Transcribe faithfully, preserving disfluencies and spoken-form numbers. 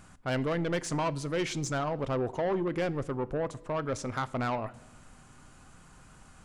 I am going to make some observations now, but I will call you again with a report of progress in half an hour.